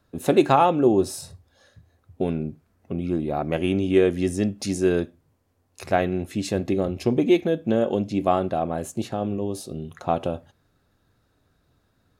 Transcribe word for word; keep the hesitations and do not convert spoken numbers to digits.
völlig harmlos. Und O'Neill, ja, Meereen hier, wir sind diese kleinen Viechern, Dingern schon begegnet, ne? Und die waren damals nicht harmlos. Und Carter,